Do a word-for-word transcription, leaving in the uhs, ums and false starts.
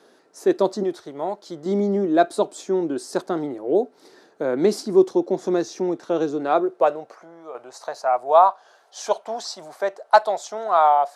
cet antinutriment qui diminue l'absorption de certains minéraux. Euh, mais si votre consommation est très raisonnable, pas non plus de stress à avoir, surtout si vous faites attention à